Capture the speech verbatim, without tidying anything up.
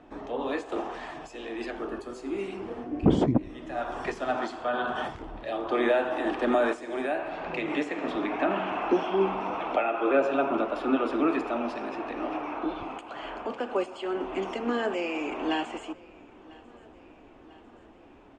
Todo esto se le dice a Protección Civil, que, sí. que es la principal autoridad en el tema de seguridad, que empiece con su dictamen uh-huh. para poder hacer la contratación de los seguros, y estamos en ese tenor. Uh-huh. Otra cuestión, el tema de la asesinato.